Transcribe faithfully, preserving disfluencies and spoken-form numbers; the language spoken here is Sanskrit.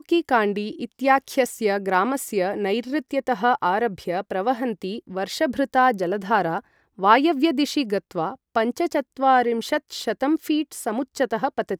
रोक्की इत्याख्यस्य ग्रामस्य नैर्ऋत्यतः आरभ्य प्रवहन्ती वर्षभृता जलधारा वायव्यदिशि गत्वा पञ्चचत्वारिंशत्शतं फीट् समुच्चतः पतति।